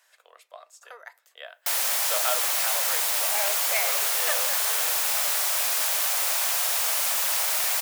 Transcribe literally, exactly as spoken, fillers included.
response to. Correct. Yeah. So how do we calibrate? Okay. So